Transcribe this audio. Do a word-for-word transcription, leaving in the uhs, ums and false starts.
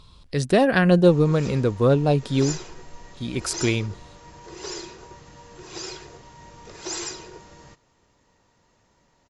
"Is there another woman in the world like you?" he exclaimed.